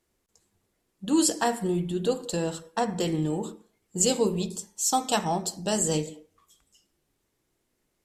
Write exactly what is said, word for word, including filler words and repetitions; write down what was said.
douze avenue du Docteur Abdel Nour, zéro huit, cent quarante Bazeilles